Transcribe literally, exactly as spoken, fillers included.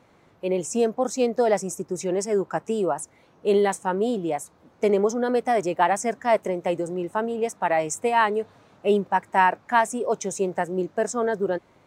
en el cien por ciento de las instituciones educativas, en las familias. Tenemos una meta de llegar a cerca de treinta y dos mil familias para este año e impactar casi ochocientas mil personas durante